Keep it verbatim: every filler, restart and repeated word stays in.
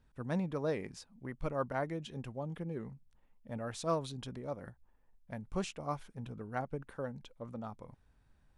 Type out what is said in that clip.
For many delays, we put our baggage into one canoe, and ourselves into the other, and pushed off into the rapid current of the Napo.